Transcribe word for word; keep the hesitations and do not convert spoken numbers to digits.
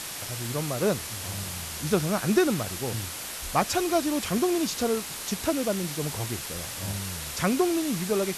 사실 이런 말은 음. 있어서는 안 되는 말이고 음. 마찬가지로 장동민이 지탄을, 지탄을 받는 지점은 거기에 있어요. 음. 장동민이 유별나게